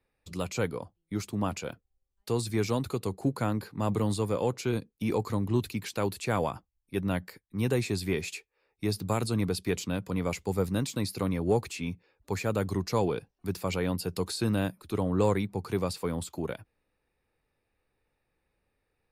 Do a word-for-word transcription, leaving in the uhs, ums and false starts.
Dlaczego? Już tłumaczę. To zwierzątko to kukang, ma brązowe oczy i okrąglutki kształt ciała. Jednak nie daj się zwieść. Jest bardzo niebezpieczne, ponieważ po wewnętrznej stronie łokci posiada gruczoły, wytwarzające toksynę, którą Lori pokrywa swoją skórę.